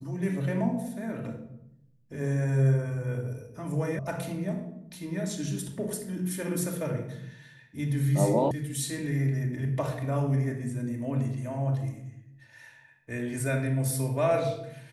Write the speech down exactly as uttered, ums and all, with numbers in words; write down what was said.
voulais vraiment faire euh, un voyage à Kenya. Kenya, c'est juste pour le- faire le safari et de Ah bon? visiter, tu sais, les, les- les parcs là où il y a des animaux, les lions, les, les animaux sauvages.